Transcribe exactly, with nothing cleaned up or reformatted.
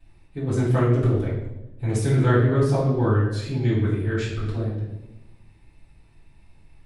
It was in front of the building, and as soon as our hero saw the words, he knew what the airship had planned.